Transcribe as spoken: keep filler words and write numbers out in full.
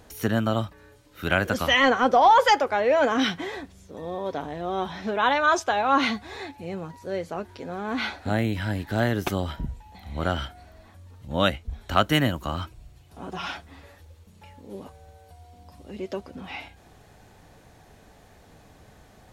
失恋だろ。振られたか。うるせえな、どうせとか言うな。そうだよ、振られましたよ。今ついさっきな。はいはい帰るぞ。ほら、おい、立てねえのか。まだ今日は帰りたくない。